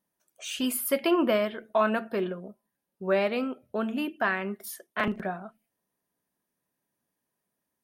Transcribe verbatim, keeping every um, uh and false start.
She's sitting there on a pillow, wearing only pants and bra.